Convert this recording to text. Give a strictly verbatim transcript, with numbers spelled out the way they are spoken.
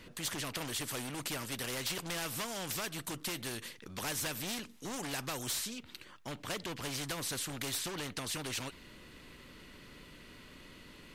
puisque j'entends M. Fayoulou qui a envie de réagir, mais avant on va du côté de Brazzaville, où là-bas aussi, on prête au président Sassou Nguesso l'intention d'échanger.